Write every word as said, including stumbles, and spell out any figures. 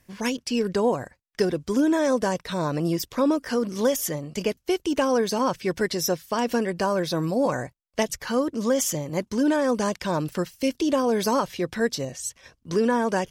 right to your door. Go to Blue Nile dot com and use promo code LISTEN to get fifty dollars off your purchase of five hundred dollars or more. That's code LISTEN at Blue Nile dot com for fifty dollars off your purchase. Blue Nile dot